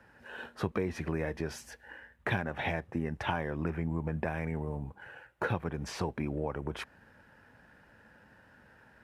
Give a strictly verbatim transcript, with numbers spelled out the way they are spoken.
So basically, I just kind of had the entire living room and dining room covered in soapy water, which